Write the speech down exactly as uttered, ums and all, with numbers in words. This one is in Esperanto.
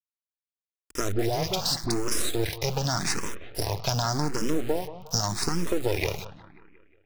La vilaĝo situas sur ebenaĵo, laŭ kanalo Danubo laŭ flankovojoj.